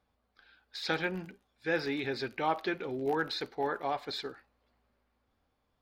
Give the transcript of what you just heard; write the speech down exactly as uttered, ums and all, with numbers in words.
Sutton Vesey has adopted a Ward Support Officer.